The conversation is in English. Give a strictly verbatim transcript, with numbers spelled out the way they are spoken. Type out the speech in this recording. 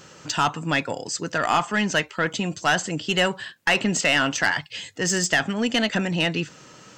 top of my goals. With their offerings like Protein Plus and Keto, I can stay on track. This is definitely going to come in handy